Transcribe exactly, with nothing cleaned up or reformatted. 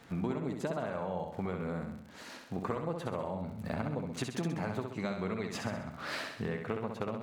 뭐 이런 거 있잖아요. 보면은 뭐 그런 것처럼 하는 겁니다. 집중 단속 기간 뭐 이런 거 있잖아요. 예, 그런 것처럼